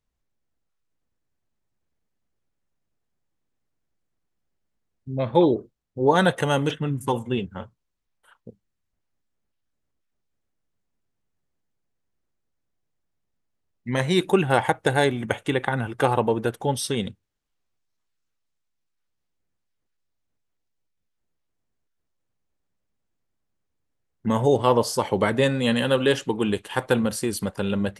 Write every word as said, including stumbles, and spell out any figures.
ما هو، وانا كمان مش من مفضلينها. ما هي كلها، حتى هاي اللي بحكي لك عنها الكهرباء بدها تكون صيني. ما هو هذا الصح. وبعدين يعني انا ليش بقول لك، حتى المرسيدس مثلا لما